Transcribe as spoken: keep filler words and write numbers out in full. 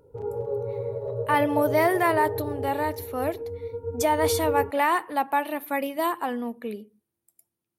El model de l'àtom de Rutherford ja deixava clar la part referida al nucli.